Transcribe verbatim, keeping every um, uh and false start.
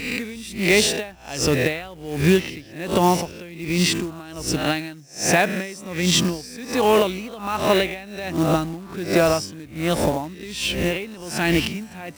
gewünschten Gäste. Also der, wo wirklich nicht einfach da in die Windstube meiner zu bringen. Sepp Meisner wünscht nur Südtiroler Liedermacherlegende und man munkelt ja, dass er mit mir verwandt ist. Wir reden über seine Kindheit